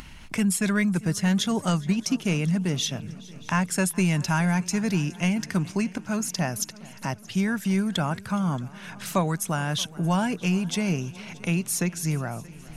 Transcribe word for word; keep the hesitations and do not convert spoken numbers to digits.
Considering the potential of B T K inhibition, access the entire activity and complete the post-test at peerview.com forward slash YAJ860.